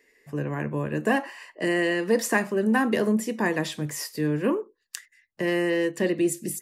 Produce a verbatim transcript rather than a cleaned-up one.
var bu arada. Ee, web sayfalarından bir alıntıyı paylaşmak istiyorum. Ee, Talebe biz